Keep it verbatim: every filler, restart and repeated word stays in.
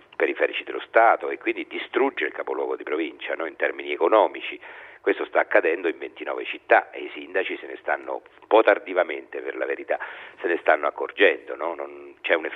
periferici dello Stato e quindi distrugge il capoluogo di provincia, no? In termini economici. Questo sta accadendo in ventinove città e i sindaci se ne stanno, un po' tardivamente per la verità, se ne stanno accorgendo, no? Non, c'è un